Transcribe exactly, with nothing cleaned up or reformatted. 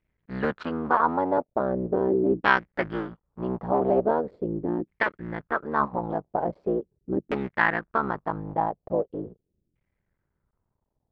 ꯂꯨꯆꯤꯡꯕ ꯑꯃꯅ ꯄꯥꯟꯕ ꯂꯩꯕꯥꯛꯇꯒꯤ ꯅꯤꯡꯊꯧ ꯂꯩꯕꯥꯛꯁꯤꯡꯗ ꯇꯞꯅ ꯇꯞꯅ ꯍꯣꯡꯂꯛꯄ ꯑꯁꯤ ꯃꯇꯨꯡ ꯇꯥꯔꯛꯄ ꯃꯇꯝꯗ ꯊꯣꯛꯏ꯫